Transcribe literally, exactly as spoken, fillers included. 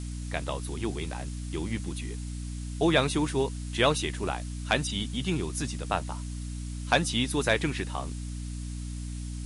感到左右为难，犹豫不决。欧阳修说，只要写出来，韩琦一定有自己的办法。韩琦坐在政事堂，